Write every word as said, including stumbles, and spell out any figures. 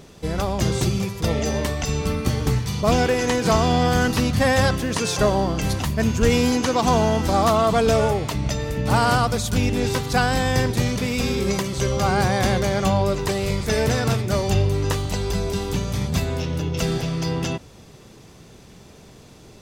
On the seafloor, but in his arms he captures the storms and dreams of a home far below. Ah, the sweetness of time to beings and rhyme and all the things that ever know.